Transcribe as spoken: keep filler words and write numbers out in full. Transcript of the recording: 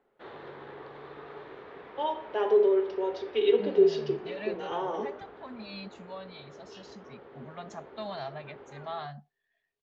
'어 나도 널 도와줄게.' 이렇게 될 수도 음 예를 들어 있겠구나. 핸드폰이 주머니에 있었을 수도 있고 물론 작동은 안 하겠지만